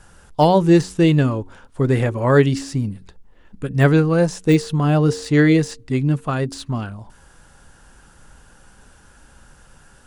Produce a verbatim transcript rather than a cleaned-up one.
All this they know, for they have already seen it. But nevertheless they smile a serious, dignified smile.